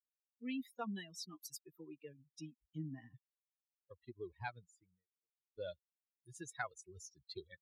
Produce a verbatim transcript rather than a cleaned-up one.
brief thumbnail synopsis before we go deep in there. For people who haven't seen it, the this is how it's listed too. And